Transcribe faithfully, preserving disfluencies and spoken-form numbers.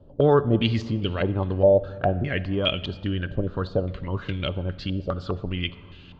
Or maybe he's seen the writing on the wall and the idea of just doing a twenty-four seven promotion of N F Ts on a social media